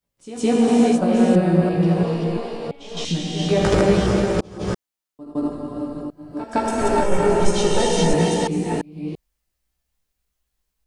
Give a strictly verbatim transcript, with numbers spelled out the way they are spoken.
Тема как сказать читателя.